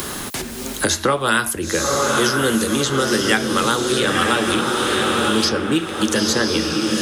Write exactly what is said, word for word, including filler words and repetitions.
Es troba a Àfrica: és un endemisme del llac Malawi a Malawi, Moçambic i Tanzània.